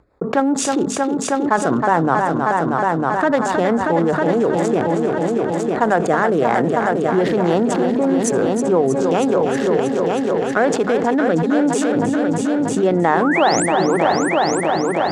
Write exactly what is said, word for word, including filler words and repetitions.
争气，争争，他怎么办呢？怎么办？怎么办呢？他的前途也很有限，很有限。看到贾琏也是年轻公子，有钱有势，而且对他那么殷勤，也难怪，有点，有点，有点。